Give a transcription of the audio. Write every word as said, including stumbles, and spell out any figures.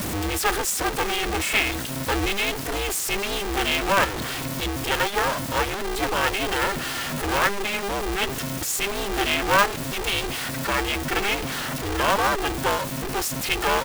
द्विसहस्रतमे वर्षे अभिनेत्री सिमी गरेवाल इत्यनया आयोज्यमानेन रान्डेवू वित् सिमी गरेवाल इति कार्यक्रमे लारा दत्ता उपस्थिता